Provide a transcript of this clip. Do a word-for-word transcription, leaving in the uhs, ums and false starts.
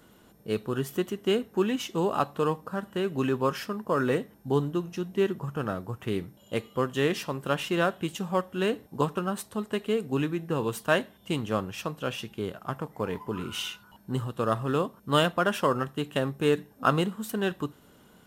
এ পরিস্থিতিতে পুলিশ ও আত্মরক্ষার্থে গুলিবর্ষণ করলে বন্দুকযুদ্ধের ঘটনা ঘটে। এক পর্যায়ে সন্ত্রাসীরা পিছু হটলে ঘটনাস্থল থেকে গুলিবিদ্ধ অবস্থায় তিনজন সন্ত্রাসীকে আটক করে পুলিশ। নিহতরা হল নয়াপাড়া শরণার্থী ক্যাম্পের আমির হোসেনের পুত্র